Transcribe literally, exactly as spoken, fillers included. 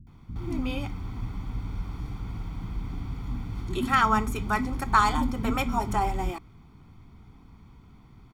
ไม่มีอีกห้าวันสิบวันฉันก็ตายแล้วจะไปไม่พอใจอะไรอ่ะ